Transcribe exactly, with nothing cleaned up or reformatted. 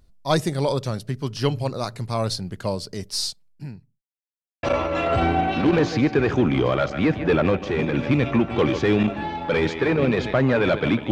I think a lot of the times people jump onto that comparison because it's... Lunes siete de julio a las diez de la noche en el Cine Club Coliseum, preestreno en España de la película